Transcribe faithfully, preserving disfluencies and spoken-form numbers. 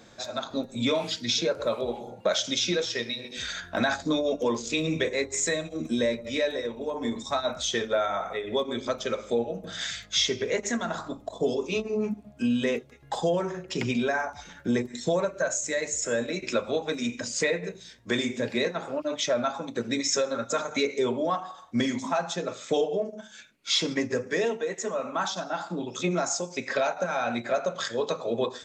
שאנחנו יום שלישי הקרוב, בשלישי לשני, אנחנו הולכים בעצם להגיע לאירוע מיוחד של האירוע מיוחד של הפורום, שבעצם אנחנו קוראים לכל קהילה, לכל התעשייה הישראלית, לבוא ולהתאחד ולהתאגד. אנחנו אומרים שאנחנו מתאגדים ישראל מנצחת, תהיה אירוע מיוחד של הפורום, שמדבר בעצם על מה שאנחנו הולכים לעשות לקראת, לקראת הבחירות הקרובות.